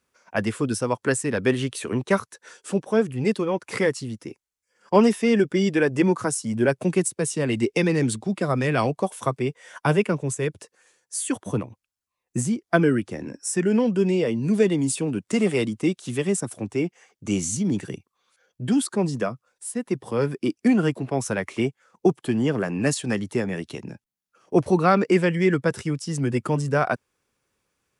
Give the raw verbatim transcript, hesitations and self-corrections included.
À défaut de savoir placer la Belgique sur une carte, font preuve d'une étonnante créativité. En effet, le pays de la démocratie, de la conquête spatiale et des M and M's goût caramel a encore frappé avec un concept surprenant. The American, c'est le nom donné à une nouvelle émission de télé-réalité qui verrait s'affronter des immigrés. douze candidats, sept épreuves et une récompense à la clé, obtenir la nationalité américaine. Au programme, évaluer le patriotisme des candidats à